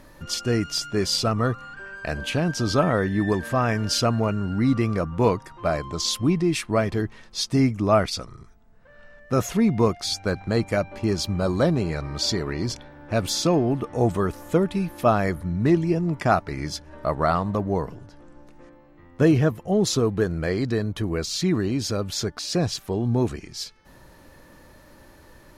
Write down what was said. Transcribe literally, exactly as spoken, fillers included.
States this summer, and chances are you will find someone reading a book by the Swedish writer Stieg Larsson. The three books that make up his Millennium series have sold over thirty-five million copies around the world. They have also been made into a series of successful movies.